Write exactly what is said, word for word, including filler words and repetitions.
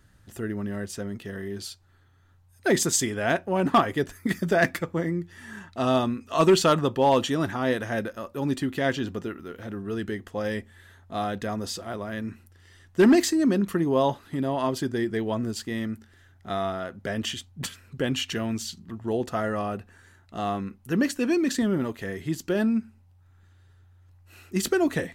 thirty-one yards, seven carries. Nice to see that. Why not? Get, get that going. Um, other side of the ball, Jalen Hyatt had only two catches, but they, they had a really big play uh, down the sideline. They're mixing him in pretty well. You know, obviously they, they won this game. Uh, bench bench Jones, roll Tyrod. Um, they're mixed. They've been mixing him in okay. He's been he's been okay.